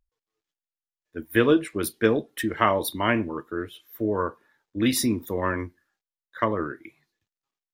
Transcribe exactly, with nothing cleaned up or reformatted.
The village was built to house mine workers for Leasingthorne Colliery.